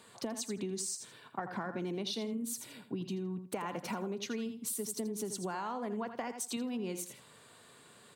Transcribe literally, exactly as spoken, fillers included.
us reduce our carbon emissions. We do data telemetry systems as well. And what that's doing is